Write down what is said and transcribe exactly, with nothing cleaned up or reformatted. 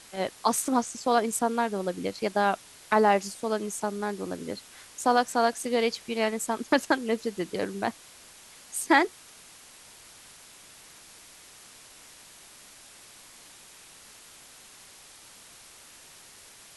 E, astım hastası olan insanlar da olabilir ya da alerjisi olan insanlar da olabilir. Salak salak sigara içip yürüyen insanlardan nefret ediyorum ben. Sen?